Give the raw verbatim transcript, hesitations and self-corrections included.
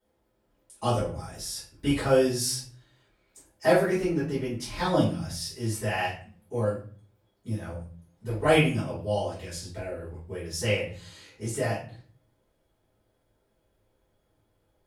otherwise, because everything that they've been telling us is that, or, you know, the writing on the wall, I guess is a better way to say it, is that